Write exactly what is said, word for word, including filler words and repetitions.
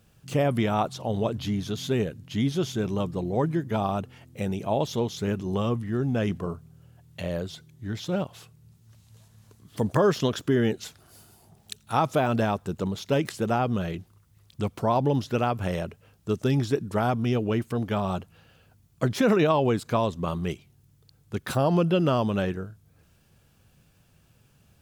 caveats on what Jesus said. Jesus said, love the Lord your God, and he also said, love your neighbor as yourself. From personal experience, I found out that the mistakes that I've made, the problems that I've had, the things that drive me away from God are generally always caused by me. The common denominator